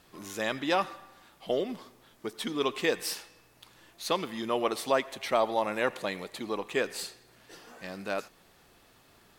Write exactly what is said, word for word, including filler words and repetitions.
Zambia, home with two little kids. Some of you know what it's like to travel on an airplane with two little kids. And that